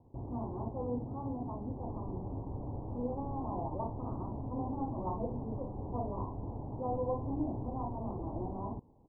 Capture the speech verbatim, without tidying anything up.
หาโซลูชันในการที่จะทำเรียกว่าอะไรอะรักษาพนักงานของเราให้ดีที่สุดทุกคนแหละเรารู้ว่าเขาเหนื่อยให้เราขนาดไหนเนาะ